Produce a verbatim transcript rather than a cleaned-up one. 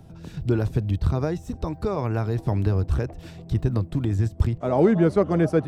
de la fête du travail, c'est encore la réforme des retraites qui était dans tous les esprits. Alors oui, bien sûr qu'on est satisfait.